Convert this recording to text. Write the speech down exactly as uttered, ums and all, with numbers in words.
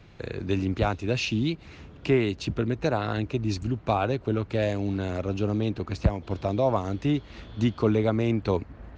eh, degli impianti da sci, che ci permetterà anche di sviluppare quello che è un ragionamento che stiamo portando avanti di collegamento